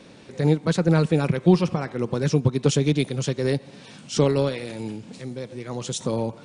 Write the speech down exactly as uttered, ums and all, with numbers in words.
Tener, vais a tener al final recursos para que lo podáis un poquito seguir y que no se quede solo en, en ver, digamos, esto